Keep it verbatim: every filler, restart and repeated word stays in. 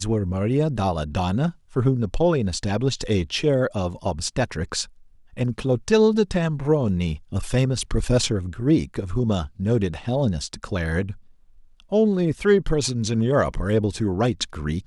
were Maria dalla Donna, for whom Napoleon established a chair of obstetrics, and Clotilde Tambroni, a famous professor of Greek of whom a noted Hellenist declared, "Only three persons in Europe are able to write Greek,